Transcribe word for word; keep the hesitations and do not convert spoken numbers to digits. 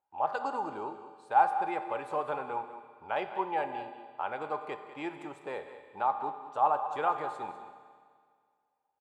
మత గురువులు శాస్త్రీయ పరిశోధనను, నైపుణ్యాన్ని అనగదొక్కే తీరు చూస్తే నాకు చాలా చిరాకేసింది.